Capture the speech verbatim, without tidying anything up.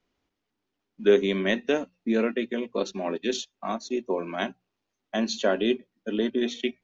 There he met the theoretical cosmologist R. C. Tolman and studied relativistic